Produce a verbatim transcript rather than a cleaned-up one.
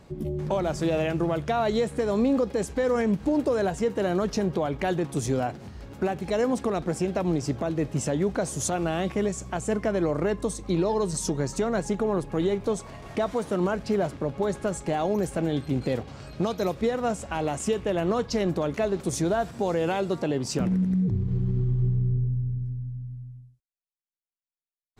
Hola, soy Adrián Rubalcaba y este domingo te espero en punto de las siete de la noche en Tu Alcalde, Tu Ciudad. Platicaremos con la presidenta municipal de Tizayuca, Susana Ángeles, acerca de los retos y logros de su gestión, así como los proyectos que ha puesto en marcha y las propuestas que aún están en el tintero. No te lo pierdas a las siete de la noche en Tu Alcalde, Tu Ciudad por Heraldo Televisión.